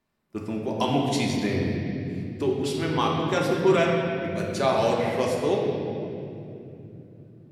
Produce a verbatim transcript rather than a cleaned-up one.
तो तुमको अमुक चीज देंगे। तो उसमें माँ को क्या सुख हो रहा है कि बच्चा और स्वस्थ हो,